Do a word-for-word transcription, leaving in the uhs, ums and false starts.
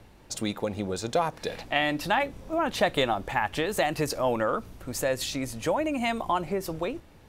last week when he was adopted. And tonight we want to check in on Patches and his owner, who says she's joining him on his weight